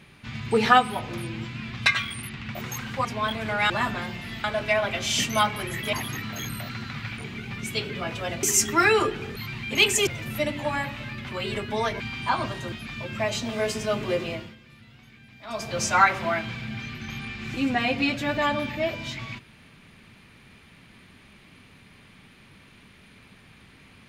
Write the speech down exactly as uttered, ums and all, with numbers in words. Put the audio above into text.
We have what we need. Port's wandering around Lemma. I'm up there like a schmuck with his dick. He's thinking, do I join him? Screwed! He thinks he's Finnecore. Do I eat a bullet? Hell of a deal. Oppression versus oblivion. I almost feel sorry for him. You may be a drug-addled bitch.